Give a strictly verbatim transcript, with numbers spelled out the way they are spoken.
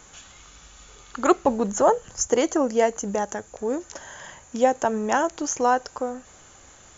группа гудзон встретил я тебя такую я там мяту сладкую